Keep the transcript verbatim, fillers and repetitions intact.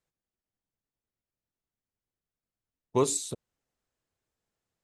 بص